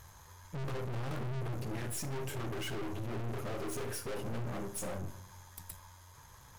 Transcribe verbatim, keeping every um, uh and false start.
Noch Mali wird die jetzige türkische Regierung gerade sechs Wochen im Amt sein.